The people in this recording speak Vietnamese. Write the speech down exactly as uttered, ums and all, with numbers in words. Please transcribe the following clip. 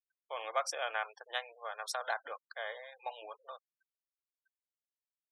còn bác sẽ là làm thật nhanh và làm sao đạt được cái mong muốn thôi.